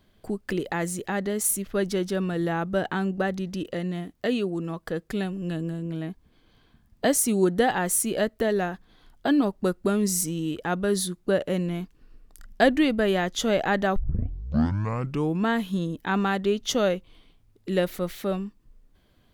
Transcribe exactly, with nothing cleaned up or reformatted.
kukliazi aɖe si ƒe dzedzeme le abe aŋgbaɖiɖi ene eye wònɔ keklẽm ŋeŋeŋle. Esi wòde asi ete la, enɔ kpekpem zĩi abe zukpe ene. Eɖoe be yeatsɔe aɖa ɖewomahi ame aɖee tsɔe le fefem.